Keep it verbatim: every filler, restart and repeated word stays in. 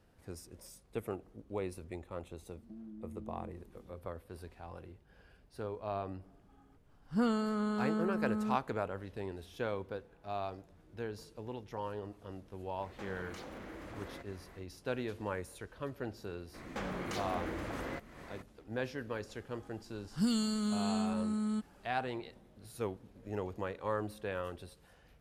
because it's different ways of being conscious of, of the body, of our physicality. So um, I, I'm not going to talk about everything in the show, but um, there's a little drawing on, on the wall here, which is a study of my circumferences. Um, I measured my circumferences, um, adding, so, you know, with my arms down, just